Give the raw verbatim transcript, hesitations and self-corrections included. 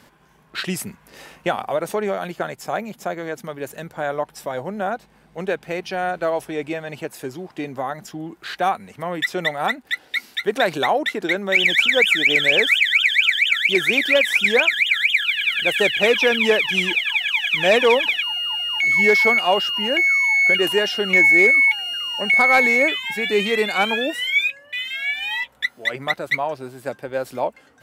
schließen. Ja, aber das wollte ich euch eigentlich gar nicht zeigen. Ich zeige euch jetzt mal, wie das Empire Log zweihundert und der Pager darauf reagieren, wenn ich jetzt versuche, den Wagen zu starten. Ich mache mal die Zündung an. Wird gleich laut hier drin, weil hier eine Zusatzsirene ist. Ihr seht jetzt hier, dass der Pager mir die Meldung hier schon ausspielt. Könnt ihr sehr schön hier sehen. Und parallel seht ihr hier den Anruf. Boah, ich mache das mal aus, das ist ja pervers laut.